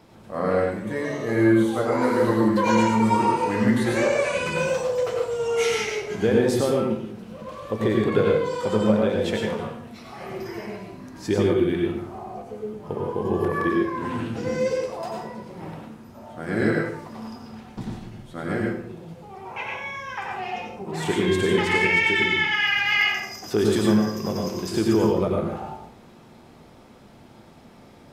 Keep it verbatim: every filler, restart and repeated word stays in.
इथे There is one. Okay, put the cover button and check. See how you do it. Oh, oh, oh, oh. Sahib. Sahib. Straight, straight, straight, straight. So it's still not, no, no, it's still two o'clock.